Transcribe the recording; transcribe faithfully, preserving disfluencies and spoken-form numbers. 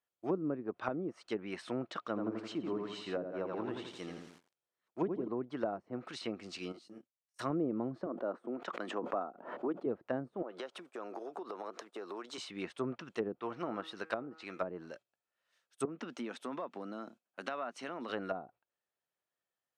월머리가 밤이 스케비 송착과 문치 로지시라 야고르시진 외제 로지라 샘크르신 근식인 상미 멍상다 송착은 쇼바 외제 단송 야집정 고고로 망탑제 로지시비 좀뜨베 도르는 마시다 감 지금 바릴 좀뜨베 좀바보나 다바 체랑르긴라